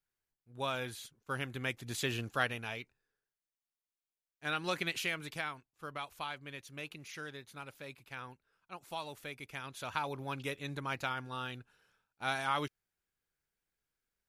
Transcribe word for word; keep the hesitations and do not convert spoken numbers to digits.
was for him to make the decision Friday night. And I'm looking at Sham's account for about five minutes, making sure that it's not a fake account. I don't follow fake accounts, so how would one get into my timeline? Uh, I was